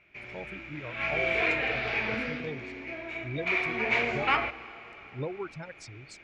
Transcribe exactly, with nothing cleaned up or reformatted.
Coffee, we are all limited government, lower taxes,